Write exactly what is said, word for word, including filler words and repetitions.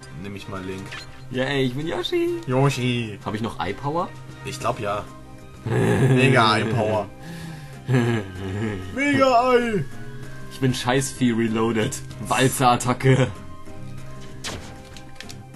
Dann nehme ich mal Link. Ja, ey, ich bin Yoshi. Yoshi. Habe ich noch Eye Power? Ich glaube ja. Mega Eye Power. Mega Eye. Ich bin Scheiß-Vieh reloaded. Walzer-Attacke.